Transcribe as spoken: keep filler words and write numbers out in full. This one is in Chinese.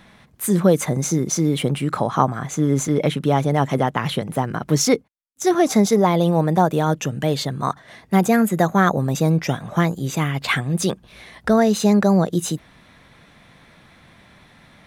智慧城市是选举口号吗？是是 H B R 现在要开始打选战吗？不是。智慧城市来临，我们到底要准备什么？那这样子的话，我们先转换一下场景，各位先跟我一起